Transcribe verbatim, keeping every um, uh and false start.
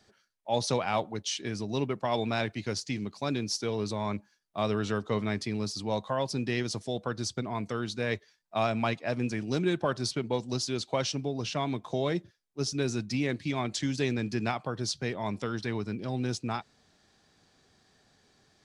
also out, which is a little bit problematic because Steve McClendon still is on uh, the reserve COVID nineteen list as well. Carlton Davis, a full participant on Thursday. Uh, and Mike Evans, a limited participant, both listed as questionable. LaShawn McCoy listed as a D N P on Tuesday and then did not participate on Thursday with an illness, not